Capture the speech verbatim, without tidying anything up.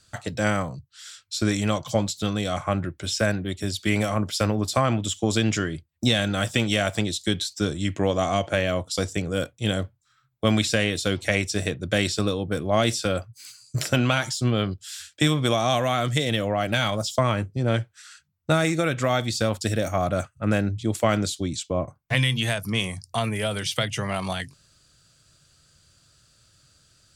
back it down so that you're not constantly one hundred percent, because being at one hundred percent all the time will just cause injury. Yeah, and I think, yeah, I think it's good that you brought that up, A L, because I think that, you know, when we say it's okay to hit the base a little bit lighter than maximum, people will be like, all right, I'm hitting it all right now. That's fine, you know. No, you got to drive yourself to hit it harder, and then you'll find the sweet spot. And then you have me on the other spectrum, and I'm like,